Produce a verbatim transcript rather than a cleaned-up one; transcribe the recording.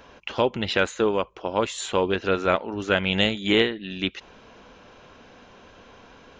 تاب نشسته و پاهاش ثابت رو زمینه. یه لیپتون